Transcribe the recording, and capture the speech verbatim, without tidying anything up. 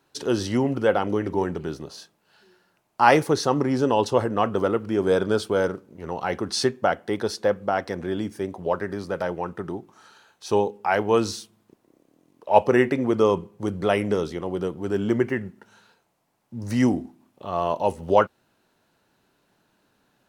assumed that I'm going to go into business. I, for some reason, also had not developed the awareness where, you know, I could sit back, take a step back and really think what it is that I want to do. So I was operating with a with blinders, you know, with a with a limited view uh, of what